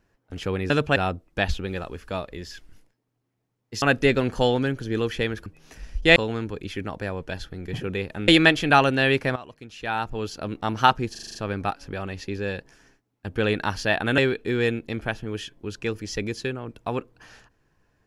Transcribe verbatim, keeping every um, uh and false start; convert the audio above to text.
and showing his another player. Our best winger that we've got is. It's not a dig on Coleman because we love Seamus. Yeah, Coleman, but he should not be our best winger, should he? And you mentioned Alan there. He came out looking sharp. I was. I'm, I'm happy to have him back. To be honest, he's a, a brilliant asset. And I know who, who in, impressed me was was Gylfi Sigurdsson. I would. I would